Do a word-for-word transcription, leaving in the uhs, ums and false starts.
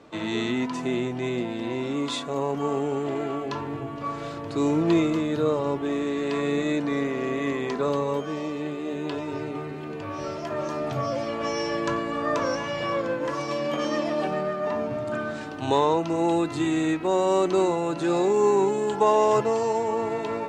ইথিনি সম তুমি রবে নীরবে, মম জীবন যৌবন